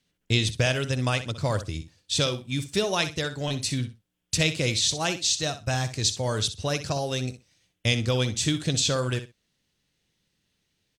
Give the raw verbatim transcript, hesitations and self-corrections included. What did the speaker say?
is better than Mike McCarthy. So you feel like they're going to take a slight step back as far as play calling and going too conservative.